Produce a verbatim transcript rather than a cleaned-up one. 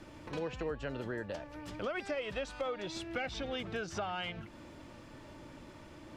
more storage under the rear deck. And let me tell you, this boat is specially designed